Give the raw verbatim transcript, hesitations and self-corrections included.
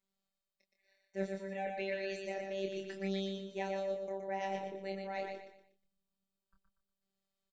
The fruit are berries that may be green, yellow, or red when ripe.